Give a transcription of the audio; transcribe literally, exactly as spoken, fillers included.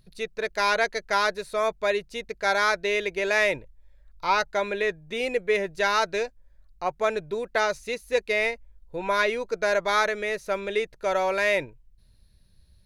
चित्रकारक काजसँ परिचित करा देल गेलनि आ कमलेद्दीन बेहजाद अपन दू टा शिष्यकेँ हुमायूँक दरबारमे सम्मिलित करओलनि।